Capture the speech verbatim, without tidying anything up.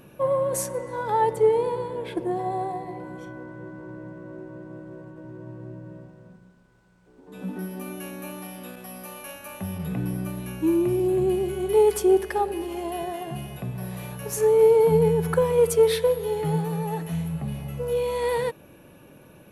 С надеждой. И летит ко мне в зыбкой тишине